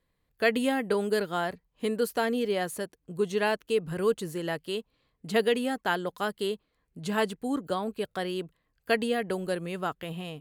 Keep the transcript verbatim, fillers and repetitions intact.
कडिया डोंगर गार हिंदुस्तानी रियासत गुजरात के भरोच ज़िला के झगड़िया तालुक़ा के झाजपुर गाँव के क़रीब कडिया डोंगर में वाक़े हैं।